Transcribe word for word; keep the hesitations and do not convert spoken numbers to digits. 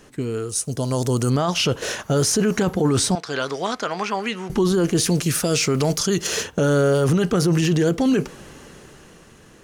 sont en ordre de marche. Euh, c'est le cas pour le centre et la droite. Alors moi j'ai envie de vous poser la question qui fâche d'entrée. Euh, vous n'êtes pas obligé d'y répondre, mais